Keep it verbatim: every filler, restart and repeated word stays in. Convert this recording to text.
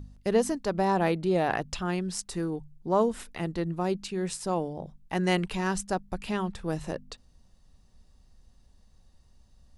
It isn't a bad idea at times to loaf and invite your soul, and then cast up account with it.